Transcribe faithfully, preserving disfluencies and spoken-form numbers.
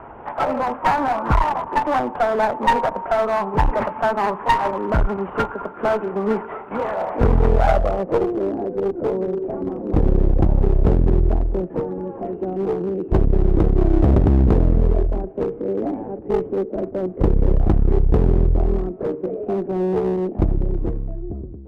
I'm gon' find out. This one turn like me, got the plug on, we got the plug on. Somebody love when you shoot, cause the plug is me. Yeah, easy, I don't think it, I just always got my money. Got this money, take your money, take your money. Like I taste it, yeah, I taste it, like I taste it. I taste it, like my birthday, came from me, I taste it.